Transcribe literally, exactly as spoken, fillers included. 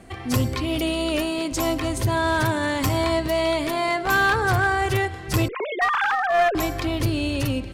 मिठड़े जग सा है व्यवहार, मिठड़ी